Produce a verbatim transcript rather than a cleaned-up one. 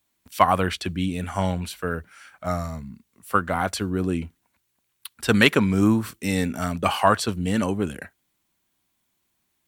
fathers to be in homes, for um, for God to really to make a move in um, the hearts of men over there.